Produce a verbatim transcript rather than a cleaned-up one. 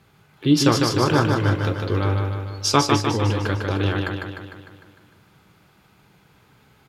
Lisaks varem nimetatule sapikuunikate järg.